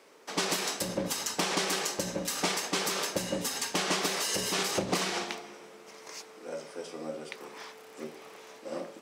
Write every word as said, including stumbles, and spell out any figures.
That's the first one I just put. No?